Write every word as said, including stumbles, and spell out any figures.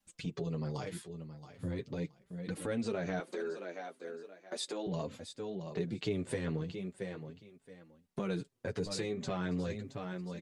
people into my life, people into my life, right? Like right? the friends that I have there, that I have there, I still love, I still love. They became family, became family, became family. But as, at the but same time, like time, like